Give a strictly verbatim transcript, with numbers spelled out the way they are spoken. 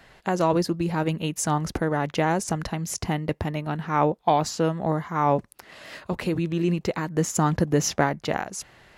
As always, we'll be having eight songs per Rad Jazz, sometimes ten depending on how awesome or how, okay, we really need to add this song to this Rad Jazz.